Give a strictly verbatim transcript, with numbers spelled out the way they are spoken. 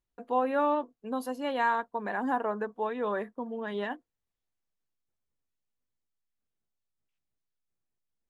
pollo, no sé si allá comerán jarrón de pollo o es común allá.